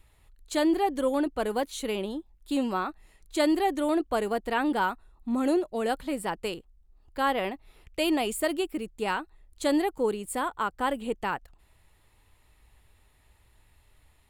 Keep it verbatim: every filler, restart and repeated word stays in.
चंद्रद्रोण पर्वतश्रेणी किंवा चंद्रद्रोण पर्वतरांगा म्हणून ओळखले जाते, कारण ते नैसर्गिकरित्या चंद्रकोरीचा आकार घेतात.